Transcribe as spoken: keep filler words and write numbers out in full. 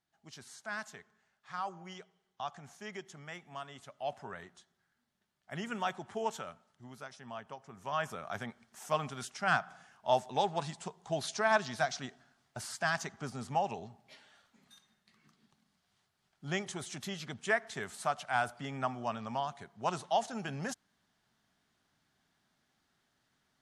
which is static, how we are configured to make money to operate. And even Michael Porter, who was actually my doctoral advisor, I think fell into this trap of a lot of what he t- calls strategy is actually a static business model linked to a strategic objective such as being number one in the market. What has often been missed